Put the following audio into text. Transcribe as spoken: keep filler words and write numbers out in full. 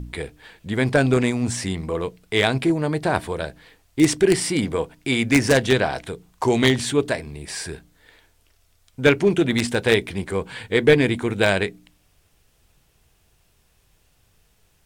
diventandone un simbolo e anche una metafora, espressivo ed esagerato come il suo tennis. Dal punto di vista tecnico è bene ricordare